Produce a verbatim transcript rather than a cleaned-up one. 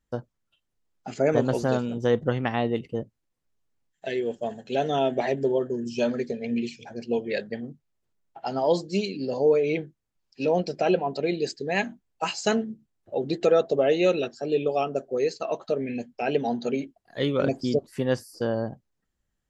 زي افهمك قصدي مثلا افهم. زي ابراهيم عادل كده. ايوه فاهمك. لا انا بحب برضه الجي امريكان انجلش والحاجات اللي هو بيقدمها. انا قصدي اللي هو ايه، اللي هو انت تتعلم عن طريق الاستماع احسن، او دي الطريقه الطبيعيه اللي هتخلي اللغه عندك كويسه اكتر من انك تتعلم عن طريق ايوه انك اكيد، تسافر. في ناس